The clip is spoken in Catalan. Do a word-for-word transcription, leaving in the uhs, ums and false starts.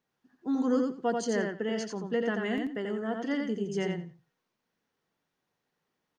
Un grup pot ser pres completament per un altre dirigent.